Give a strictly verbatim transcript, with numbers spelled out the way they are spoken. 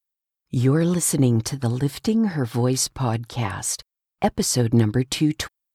You're listening to the Lifting Her Voice podcast, episode number two twenty.